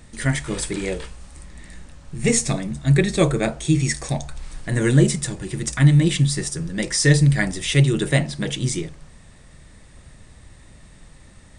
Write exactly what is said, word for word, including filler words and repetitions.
Crash course video. This time I'm going to talk about Keithy's clock and the related topic of its animation system that makes certain kinds of scheduled events much easier.